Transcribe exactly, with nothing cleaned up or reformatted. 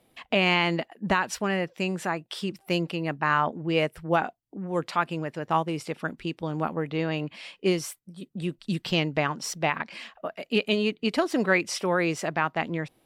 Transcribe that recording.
And that's one of the things I keep thinking about with what we're talking with, with all these different people and what we're doing is you, you, you can bounce back. And you, you told some great stories about that in your